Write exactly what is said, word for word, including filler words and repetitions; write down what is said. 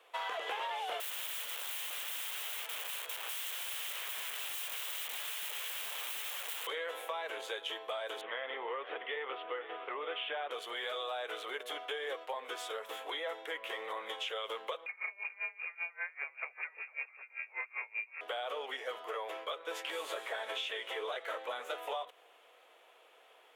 We're fighters, edgy biters, many worlds that gave us birth. Through the shadows we are lighters, we're today upon this earth. We are picking on each other, but battle we have grown. But the skills are kinda shaky, like our plans that flop.